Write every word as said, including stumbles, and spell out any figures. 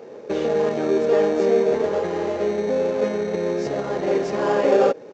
Shadows dancing, sun is high up.